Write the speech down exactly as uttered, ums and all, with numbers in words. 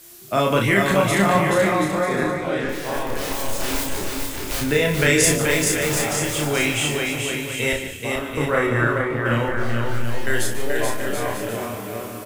Uh, but here uh, comes Tom Brady. Then basic, basic, basic situation in, in the Raider. You know, there's, there's, there's